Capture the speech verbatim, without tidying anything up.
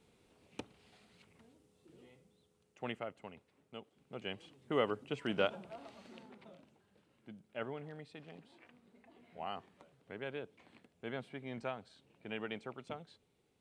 twenty-five twenty. Nope, no James. Whoever, just read that. Did everyone hear me say James? Wow, maybe I did. Maybe I'm speaking in tongues. Can anybody interpret tongues?